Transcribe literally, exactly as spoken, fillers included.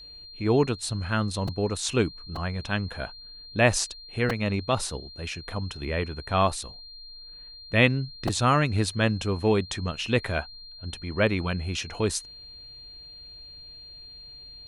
He ordered some hands on board a sloop lying at anchor, lest, hearing any bustle, they should come to the aid of the castle. Then, desiring his men to avoid too much liquor, and to be ready when he should hoist